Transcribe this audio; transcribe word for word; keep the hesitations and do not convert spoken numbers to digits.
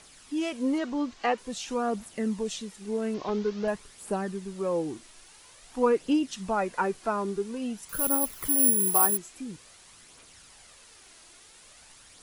He had nibbled at the shrubs and bushes growing on the left side of the road, for at each bite I found the leaves cut off clean by his teeth.